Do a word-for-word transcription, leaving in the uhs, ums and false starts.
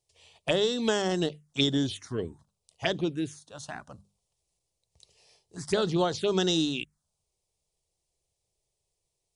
Amen. It is true. How could this just happen? This tells you why so many